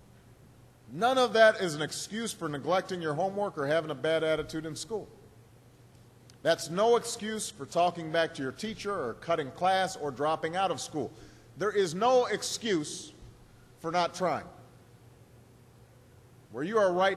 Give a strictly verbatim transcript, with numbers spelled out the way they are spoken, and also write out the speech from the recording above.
None of that is an excuse for neglecting your homework or having a bad attitude in school. That's no excuse for talking back to your teacher or cutting class or dropping out of school. There is no excuse for not trying. Where you are right